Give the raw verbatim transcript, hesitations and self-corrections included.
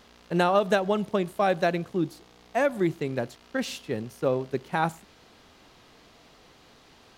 And now of that one point five, that includes everything that's Christian. So the Catholic,